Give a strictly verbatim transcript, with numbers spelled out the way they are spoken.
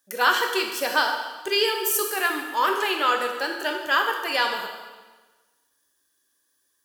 ग्राहकेभ्यः प्रियं सुकरम् online order तन्त्रं प्रावर्तयामः।